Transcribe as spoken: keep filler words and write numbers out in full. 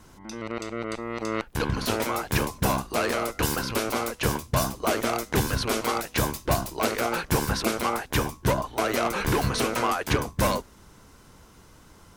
Don't mess with my jambalaya. Don't mess with my jambalaya. Don't mess with my jambalaya. Don't mess with my jambalaya. Don't mess with my jambalaya.